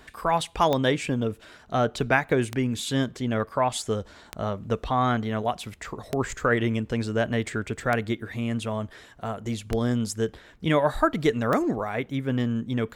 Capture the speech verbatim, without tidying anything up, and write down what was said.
cross-pollination of uh, tobaccos being sent, you know, across the uh, the pond, you know, lots of tr- horse trading and things of that nature to try to get your hands on uh, these blends that, you know, are hard to get in their own right, even in, you know,